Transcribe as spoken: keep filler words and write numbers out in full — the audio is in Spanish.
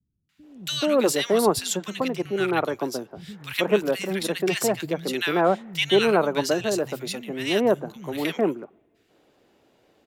Todo lo que hacemos se supone que tiene una recompensa. Por ejemplo, las tres distracciones clásicas que mencionaba tienen la recompensa de la satisfacción inmediata, como un ejemplo.